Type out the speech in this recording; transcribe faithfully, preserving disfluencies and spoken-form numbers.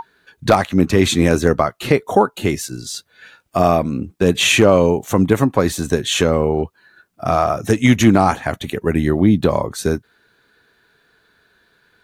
documentation he has there about ca- court cases um, that show from different places that show uh, that you do not have to get rid of your weed dogs. That